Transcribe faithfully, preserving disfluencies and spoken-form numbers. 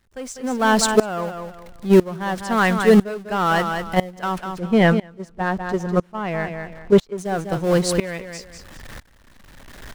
Placed in the last row, you will have time to invoke God and offer to Him this baptism of fire, which is of the Holy Spirit.